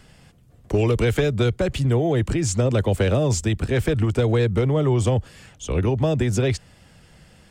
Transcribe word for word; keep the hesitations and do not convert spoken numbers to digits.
Pour le préfet de Papineau et président de la conférence des préfets de l'Outaouais, Benoît Lauzon, ce regroupement des directions